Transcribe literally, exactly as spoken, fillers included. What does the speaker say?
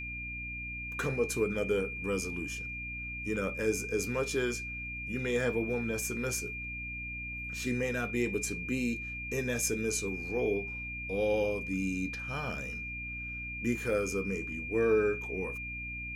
come up to another resolution. You know, as as much as you may have a woman that's submissive, she may not be able to be in that submissive role all the time because of maybe work or